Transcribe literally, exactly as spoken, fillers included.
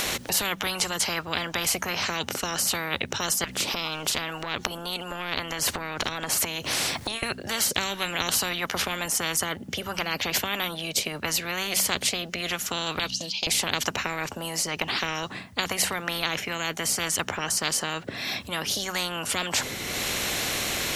sort of bring to the table and basically help foster a positive change and what we need more in this world, honestly. You, this album and also your performances that people can actually find on YouTube is really such a beautiful representation of the power of music and how, at least for me, I feel that this is a process of, you know, healing from tra-